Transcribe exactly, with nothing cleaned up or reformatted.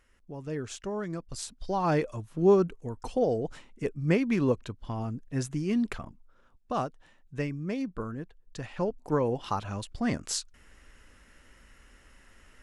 While they are storing up a supply of wood or coal, it may be looked upon as the income, but they may burn it to help grow hothouse plants.